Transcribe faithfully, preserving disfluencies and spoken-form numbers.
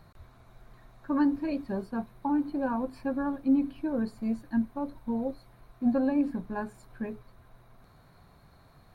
Commentators have pointed out several inaccuracies and plot holes in the Laserblast script.